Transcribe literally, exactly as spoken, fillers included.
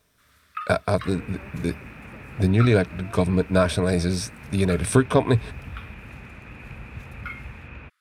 uh, uh, the, the, the newly elected government nationalises the United Fruit Company.